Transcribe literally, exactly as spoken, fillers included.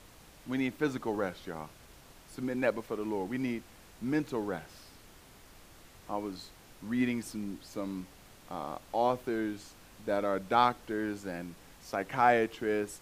We need physical rest, y'all. Submitting that before the Lord. We need mental rest. I was reading some, some uh, authors that are doctors and psychiatrists,